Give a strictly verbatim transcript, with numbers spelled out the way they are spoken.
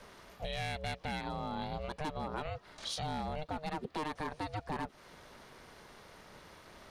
या बेटा हो, मतलब हम उनको गिरफ्तार करते जो कर